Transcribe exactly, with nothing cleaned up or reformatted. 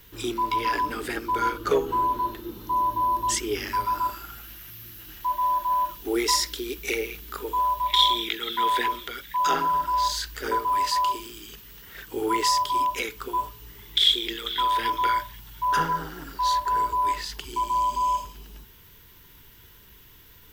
India, November Gold, Sierra, Whiskey Echo, Kilo, November Oscar Whiskey, Whiskey Echo, Kilo, November Oscar Whiskey.